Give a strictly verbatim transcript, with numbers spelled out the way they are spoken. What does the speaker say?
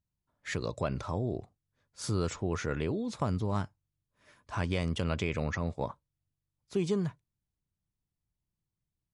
涉惯头，四处是流窜作案，他厌倦了这种生活。最近呢，